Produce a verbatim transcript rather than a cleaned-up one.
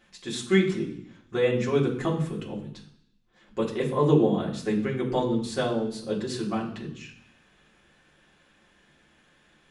Discreetly they enjoy the comfort of it, but if otherwise they bring upon themselves a disadvantage.